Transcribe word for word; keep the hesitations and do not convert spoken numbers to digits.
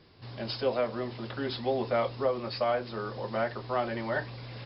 and still have room for the Crucible without rubbing the sides or, or back or front anywhere.